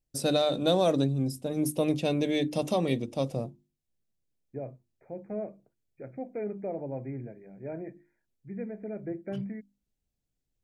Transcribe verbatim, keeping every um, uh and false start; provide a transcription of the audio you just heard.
Mesela ne vardı Hindistan? Hindistan'ın kendi bir Tata mıydı? Tata. Ya Tata ya çok dayanıklı arabalar değiller ya. Yani bir de mesela beklenti